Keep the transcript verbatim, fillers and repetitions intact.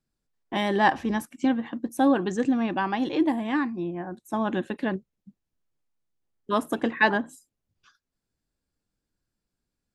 آه لا، في ناس كتير بتحب تصور بالذات لما يبقى عمايل ايدها، يعني بتصور الفكرة إن توثق الحدث.